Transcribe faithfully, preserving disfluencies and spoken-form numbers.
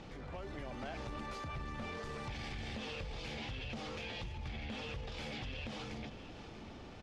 You can quote me on that.